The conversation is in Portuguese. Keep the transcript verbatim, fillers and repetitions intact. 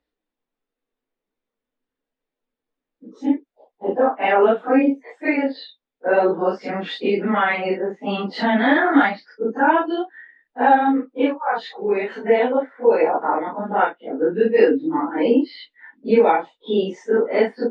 Sim. Então, ela foi isso que fez. Uh, levou-se um vestido mais assim, tchanã, mais decotado. Um, eu acho que o erro dela foi, ela estava a contar que ela bebeu demais, e eu acho que isso é